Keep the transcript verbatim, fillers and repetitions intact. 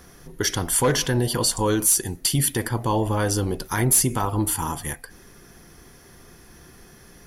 bestand vollständig aus Holz in Tiefdecker-Bauweise mit einziehbarem Fahrwerk.